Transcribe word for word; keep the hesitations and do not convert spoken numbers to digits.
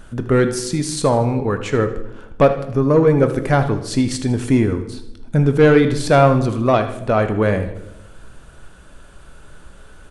The birds ceased song or chirp, but the lowing of the cattle ceased in the fields, and the varied sounds of life died away.